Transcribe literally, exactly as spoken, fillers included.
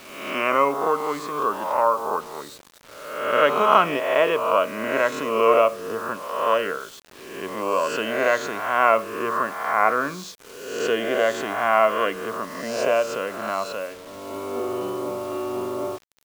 piano chord voicing or guitar chord voicing. If I click on the edit button, you can actually load up different players, if you will. So you could actually have different patterns. So you could actually have like different presets. So I can now say